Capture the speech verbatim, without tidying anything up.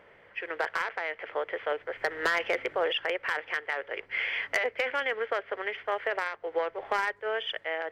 جنوب غرب و ارتفاعات سازمان مرکزی بارش‌های پراکنده رو داریم. تهران امروز آسمانش صافه و غبار خواهد داشت.